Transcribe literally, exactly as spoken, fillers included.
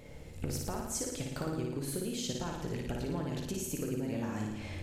Lo spazio, che accoglie e custodisce parte del patrimonio artistico di Maria Lai,